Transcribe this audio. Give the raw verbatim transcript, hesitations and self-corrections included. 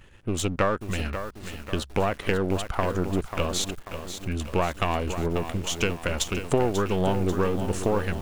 It was a dark man. His black hair was powdered with dust, and his black eyes were looking steadfastly forward along the road before him.